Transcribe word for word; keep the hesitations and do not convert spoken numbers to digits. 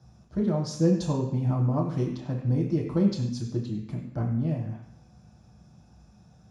Prudence then told me how Marguerite had made the acquaintance of the Duke at Bagnères.